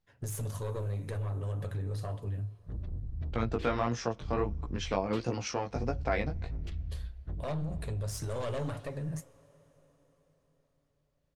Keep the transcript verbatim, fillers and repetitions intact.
لسه متخرجه من الجامعه اللي هو البكالوريوس على طول يعني. طب انت بتعمل معاه مشروع تخرج، مش لو عجبتها المشروع تاخدك تعينك؟ اه ممكن، بس اللي هو لو محتاجه ناس.